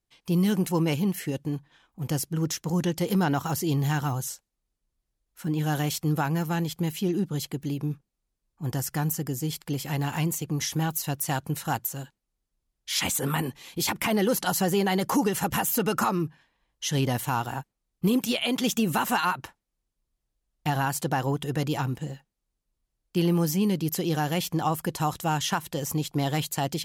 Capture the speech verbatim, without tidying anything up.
die nirgendwo mehr hinführten, und das Blut sprudelte immer noch aus ihnen heraus. Von ihrer rechten Wange war nicht mehr viel übrig geblieben, und das ganze Gesicht glich einer einzigen schmerzverzerrten Fratze. »Scheiße, Mann, ich hab keine Lust, aus Versehen eine Kugel verpasst zu bekommen«, schrie der Fahrer. »Nehmt ihr endlich die Waffe ab!« Er raste bei Rot über die Ampel. Die Limousine, die zu ihrer Rechten aufgetaucht war, schaffte es nicht mehr rechtzeitig